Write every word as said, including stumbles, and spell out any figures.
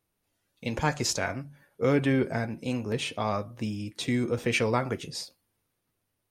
In Pakistan, Urdu and English are the two official languages.